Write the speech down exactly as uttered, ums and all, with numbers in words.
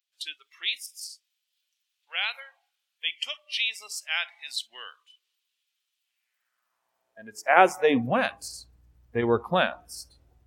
to the priests. Rather, they took Jesus at his word. And it's as they went, they were cleansed.